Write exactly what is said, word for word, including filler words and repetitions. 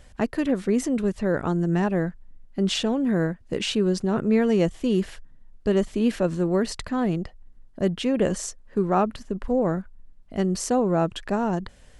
I could have reasoned with her on the matter, and shown her that she was not merely a thief, but a thief of the worst kind, a Judas who robbed the poor, and so robbed God.